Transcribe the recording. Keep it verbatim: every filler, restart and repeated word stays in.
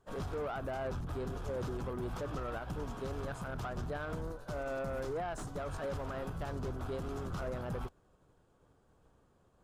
itu ada game uh, di Evil Within. Menurut aku game yang sangat panjang, uh, ya sejauh saya memainkan game-game uh, yang ada di